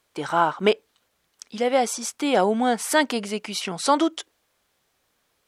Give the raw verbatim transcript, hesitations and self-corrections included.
C'était rare, mais il avait assisté à au moins cinq exécutions, sans doute